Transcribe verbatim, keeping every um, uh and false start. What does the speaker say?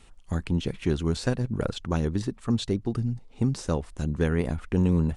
Our conjectures were set at rest by a visit from Stapleton himself that very afternoon.